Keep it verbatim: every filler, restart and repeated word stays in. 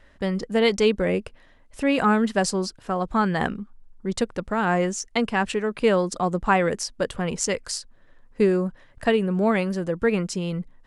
happened that at daybreak three armed vessels fell upon them, retook the prize, and captured or killed all the pirates but twenty-six, who, cutting the moorings of their brigantine,